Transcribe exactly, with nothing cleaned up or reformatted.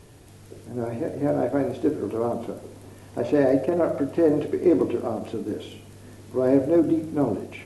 And I, here I find this difficult to answer. I say I cannot pretend to be able to answer this, for I have no deep knowledge.